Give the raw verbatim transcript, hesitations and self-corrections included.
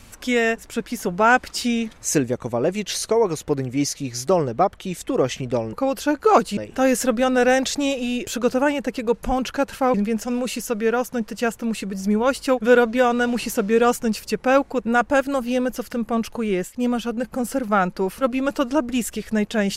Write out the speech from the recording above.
z przepisu babci. Sylwia Kowalewicz z Koła Gospodyń Wiejskich z Dolne Babki w Turośni Dolnej. Około trzech godzin. To jest robione ręcznie i przygotowanie takiego pączka trwa, więc on musi sobie rosnąć, to ciasto musi być z miłością wyrobione, musi sobie rosnąć w ciepełku. Na pewno wiemy, co w tym pączku jest. Nie ma żadnych konserwantów. Robimy to dla bliskich najczęściej.